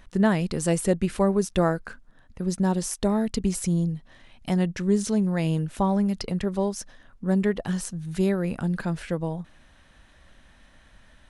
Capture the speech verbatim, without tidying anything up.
The night, as I said before, was dark. There was not a star to be seen, and a drizzling rain falling at intervals rendered us very uncomfortable.